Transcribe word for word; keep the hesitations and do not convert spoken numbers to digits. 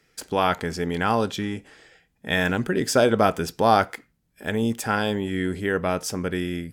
This block is immunology, and I'm pretty excited about this block. Anytime you hear about somebody